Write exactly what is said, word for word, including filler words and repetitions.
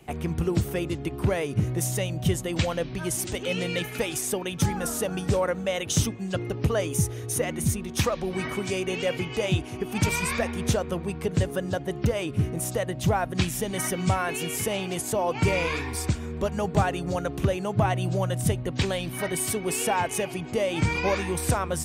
Black and blue faded to gray. The same kids they wanna be is spitting in their face, so they dream of semi-automatic shooting up the place. Sad to see the trouble we created every day. If we just respect each other, we could live another day. Instead of driving these innocent minds insane, it's all games. But nobody wanna play, nobody wanna take the blame for the suicides every day, or the Osamas